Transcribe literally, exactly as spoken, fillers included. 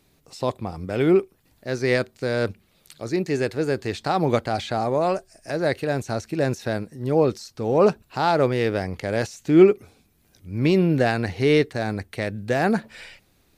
szakmán belül, ezért az intézet vezetés támogatásával ezerkilencszázkilencvennyolctól három éven keresztül minden héten kedden